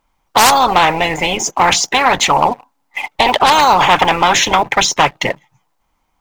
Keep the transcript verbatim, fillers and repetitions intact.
All my movies are spiritual, and all have an emotional perspective.